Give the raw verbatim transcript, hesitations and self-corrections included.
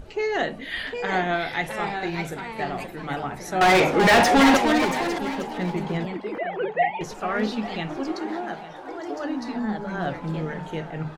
Kid. Uh, I saw uh, things like that all through my life. So I, that's twenty twenty. Can begin as far as you can. What did you love? What did you love when you were a kid? And